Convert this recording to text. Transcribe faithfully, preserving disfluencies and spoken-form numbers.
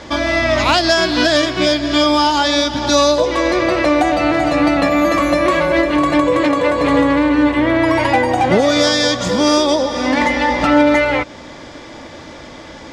على اللي بالنوايب دوم